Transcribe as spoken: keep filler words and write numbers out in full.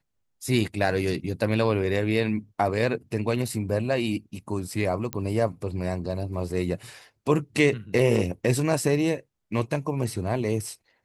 Sí, claro, yo, yo también la volvería bien a ver. Tengo años sin verla y, y cu- si hablo con ella, pues me dan ganas más de ella. Porque eh, es una serie no tan convencional, es.